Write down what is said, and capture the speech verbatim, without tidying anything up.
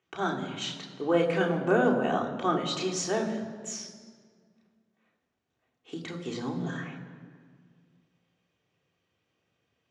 punished the way Colonel Burwell punished his servants. He took his own life.